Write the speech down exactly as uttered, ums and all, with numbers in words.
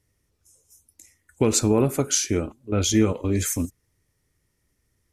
Qualsevol afecció, lesió o disfunció